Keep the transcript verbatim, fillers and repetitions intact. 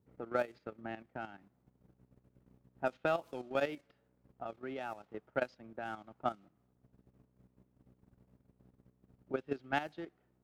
the race of mankind have felt the weight of reality pressing down upon them. With his magic